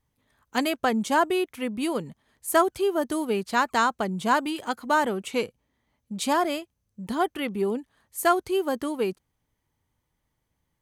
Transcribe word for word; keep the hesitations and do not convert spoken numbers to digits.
અને પંજાબી ટ્રિબ્યૂન સૌથી વધુ વેચાતા પંજાબી અખબારો છે, જ્યારે ધ ટ્રિબ્યૂન સૌથી વધુ વેચ